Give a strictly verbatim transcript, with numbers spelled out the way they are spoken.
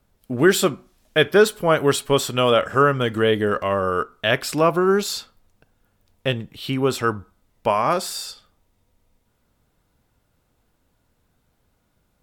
we're so at this point we're supposed to know that her and McGregor are ex-lovers, and he was her boss.